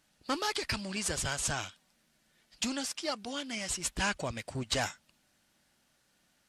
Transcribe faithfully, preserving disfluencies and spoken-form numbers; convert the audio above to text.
Mamake akamuuliza sasa, "Juu nasikia bwana ya sister yako amekuja."